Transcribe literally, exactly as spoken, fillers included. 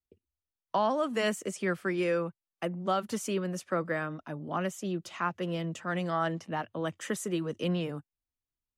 All of this is here for you. I'd love to see you in this program. I want to see you tapping in, turning on to that electricity within you.